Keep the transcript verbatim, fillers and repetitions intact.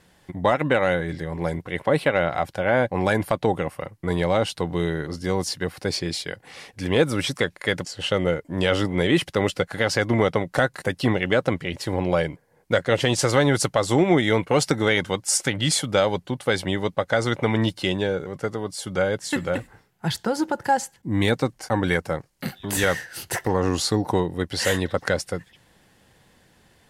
барбера или онлайн-парикмахера, а вторая онлайн-фотографа наняла, чтобы сделать себе фотосессию. Для меня это звучит как какая-то совершенно неожиданная вещь, потому что как раз я думаю о том, как таким ребятам перейти в онлайн. Да, короче, они созваниваются по зуму, и он просто говорит, вот стриги сюда, вот тут возьми, вот показывает на манекене, вот это вот сюда, это сюда. А что за подкаст? Метод омлета. Я положу ссылку в описании подкаста.